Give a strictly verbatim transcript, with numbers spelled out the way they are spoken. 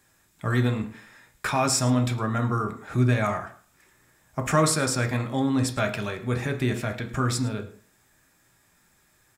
or even cause someone to remember who they are. A process I can only speculate would hit the affected person at a